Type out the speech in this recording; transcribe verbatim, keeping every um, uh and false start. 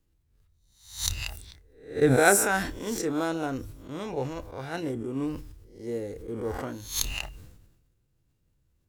Ebaasa nkyɛmu anan mbɔ ho ɔha na aduonu yɛ eduokron.